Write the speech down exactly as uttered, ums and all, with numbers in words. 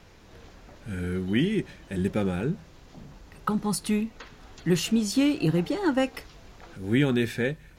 Euh, oui, elle est pas mal. Qu'en penses-tu? Le chemisier irait bien avec. Oui, en effet,